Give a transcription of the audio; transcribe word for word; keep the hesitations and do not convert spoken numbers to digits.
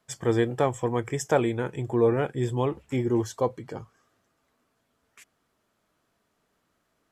Es presenta en forma cristal·lina, incolora i és molt higroscòpica.